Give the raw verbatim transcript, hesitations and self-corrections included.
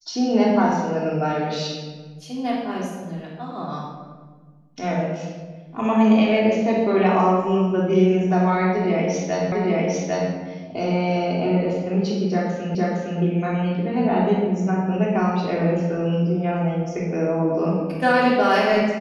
Çin Nepal sınırındaymış. Çin Nepal sınırı. Aa, Evet. Ama hani Everest hep böyle ağzınızda dilinizde vardır ya işte vardır ya işte eee Everest'e mi çıkacaksın, çıkacaksın bilmem ne gibi. Herhalde hepimizin aklında kalmış Everest Dağı'nın dünyanın en yüksek dağı olduğu. galiba evet.